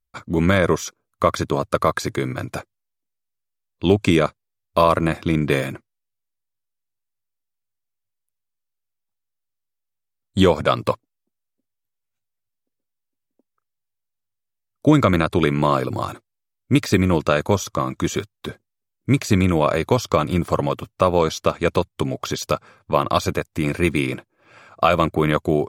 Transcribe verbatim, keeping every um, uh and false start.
Gumerus kaksituhattakaksikymmentä. Lukija Arne Lindén. Johdanto. Kuinka minä tulin maailmaan? Miksi minulta ei koskaan kysytty? Miksi minua ei koskaan informoitu tavoista ja tottumuksista, vaan asetettiin riviin, aivan kuin joku